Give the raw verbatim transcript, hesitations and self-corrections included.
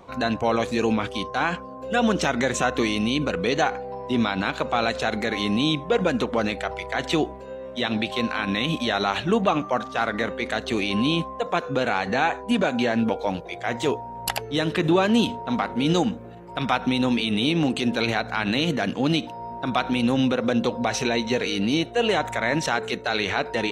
dan polos di rumah kita. Namun charger satu ini berbeda, di mana kepala charger ini berbentuk boneka Pikachu. Yang bikin aneh ialah lubang port charger Pikachu ini tepat berada di bagian bokong Pikachu. Yang kedua nih, tempat minum. Tempat minum ini mungkin terlihat aneh dan unik. Tempat minum berbentuk Buzz Lightyear ini terlihat keren saat kita lihat dari